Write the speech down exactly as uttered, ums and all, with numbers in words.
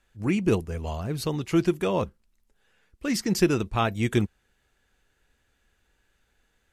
rebuild their lives on the truth of God. Please consider the part you can